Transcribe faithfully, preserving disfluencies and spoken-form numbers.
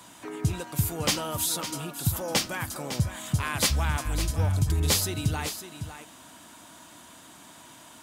He looking for a love, something he can fall back on. Eyes wide when he walking through the city like